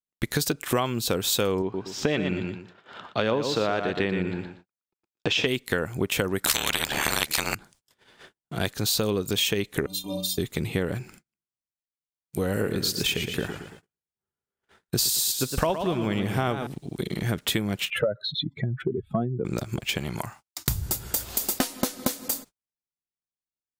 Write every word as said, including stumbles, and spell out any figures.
because the drums are so thin, I also added in a shaker, which I recorded, and I can I can solo the shaker as well, so you can hear it. Where is the shaker? This is the problem when you have when you have too much tracks, is you can't really find them that much anymore.